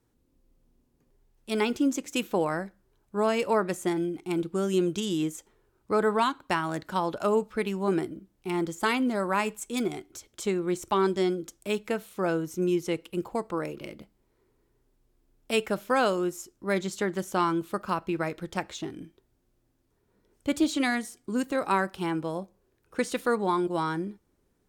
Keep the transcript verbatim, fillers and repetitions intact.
In nineteen sixty-four, Roy Orbison and William Dees wrote a rock ballad called Oh Pretty Woman and assigned their rights in it to respondent Aka Froese Music Incorporated. Aka Froese registered the song for copyright protection. Petitioners Luther R. Campbell, Christopher Wongwan,